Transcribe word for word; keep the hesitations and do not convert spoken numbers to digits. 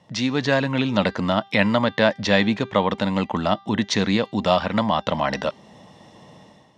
ജീവജാലങ്ങളിൽ നടക്കുന്ന എണ്ണമറ്റ ജൈവിക പ്രവർത്തനങ്ങൾക്കുള്ള ഒരു ചെറിയ ഉദാഹരണം മാത്രമാണിത്.